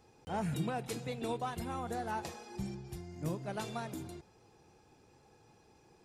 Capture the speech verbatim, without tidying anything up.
เมื่อกินปิ้งหนูบ้านเฮาเด้อละหนูกำลังมัน